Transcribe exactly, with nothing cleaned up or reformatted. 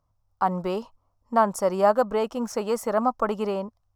அன்பே, நான் சரியாக பிரேக்கிங் செய்ய சிரமப்படுகிறேன்.